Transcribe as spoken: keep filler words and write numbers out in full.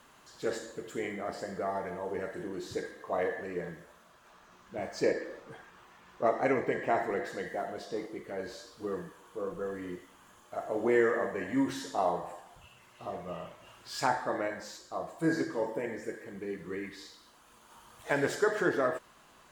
It's just between us and God, and all we have to do is sit quietly, and that's it. Well, I don't think Catholics make that mistake, because we're we're very uh, aware of the use of of uh, sacraments, of physical things that convey grace, and the scriptures are